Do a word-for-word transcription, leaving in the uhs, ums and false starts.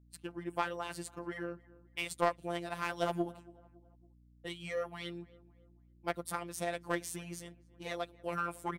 This can revitalize his career and start playing at a high level. The year when Michael Thomas had a great season, he had like one hundred forty